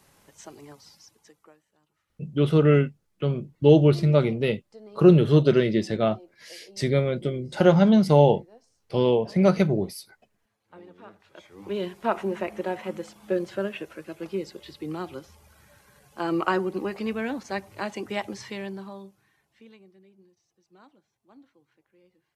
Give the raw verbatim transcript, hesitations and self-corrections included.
요소를 좀 넣어볼 생각인데, 그런 요소들은 이제 제가 지금은 좀 촬영하면서 더 생각해보고 있어요. Yeah, apart from the fact that I've had this Burns Fellowship for a couple of years, which has been marvelous, um, I wouldn't work anywhere else. I, I think the atmosphere and the whole feeling in Dunedin is, is marvelous, wonderful for creative.